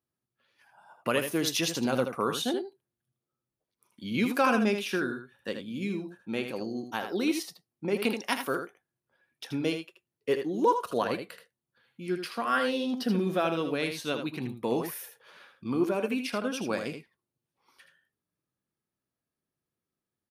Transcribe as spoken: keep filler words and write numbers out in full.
But if there's just another person, you've got to make sure that you make a, at least make an effort to make it look like you're trying to move out of the way so that we can both move out of each other's way